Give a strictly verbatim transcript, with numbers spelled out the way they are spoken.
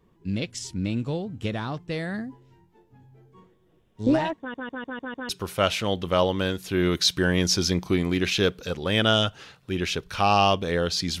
Mix, mingle, get out there. Let yes. Professional development through experiences including Leadership Atlanta, Leadership Cobb, A R C's